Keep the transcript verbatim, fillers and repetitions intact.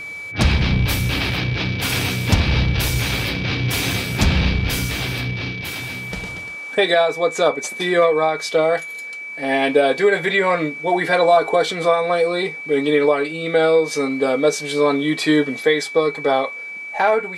Hey guys, what's up? It's Theo at Rockstar, and uh, doing a video on what we've had a lot of questions on lately. We've been getting a lot of emails and uh, messages on YouTube and Facebook about how do we